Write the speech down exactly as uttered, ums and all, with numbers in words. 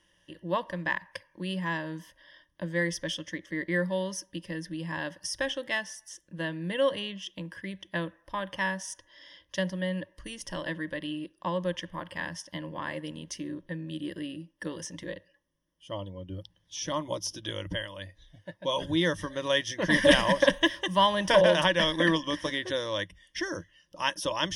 Welcome back. We have a very special treat for your ear holes because we have special guests, the Middle-Aged and Creeped Out podcast. Gentlemen, please tell everybody all about your podcast and why they need to immediately go listen to it. Sean, you want to do it? Sean wants to do it, apparently. Well, we are from Middle-Aged and Creeped Out. Voluntold. I know. We were both looking at each other like, sure. I, so I'm